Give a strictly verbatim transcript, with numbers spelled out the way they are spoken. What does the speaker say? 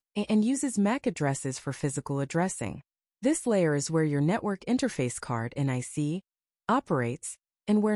and uses M A C addresses for physical addressing. This layer is where your network interface card, N I C, operates, and where